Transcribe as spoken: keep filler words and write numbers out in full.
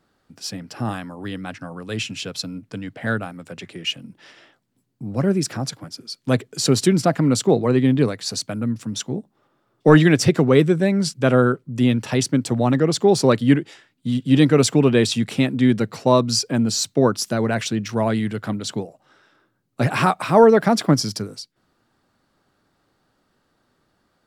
at the same time, or reimagine our relationships and the new paradigm of education, what are these consequences? Like, so a student's not coming to school. What are they going to do? Like suspend them from school? Or are you going to take away the things that are the enticement to want to go to school? So like you, you, you didn't go to school today, so you can't do the clubs and the sports that would actually draw you to come to school. Like how, how are there consequences to this?